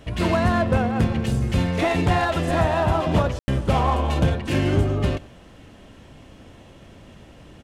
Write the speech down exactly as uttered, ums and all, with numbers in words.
The weather can never tell what